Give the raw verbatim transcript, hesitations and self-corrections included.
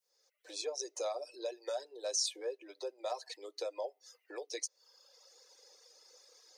Plusieurs États, l'Allemagne, la Suède, le Danemark notamment, l'ont expérimenté.